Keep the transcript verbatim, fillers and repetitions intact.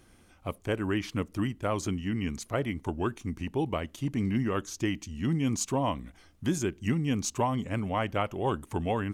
A federation of three thousand unions fighting for working people by keeping New York State union strong. Visit union strong N Y dot org for more information.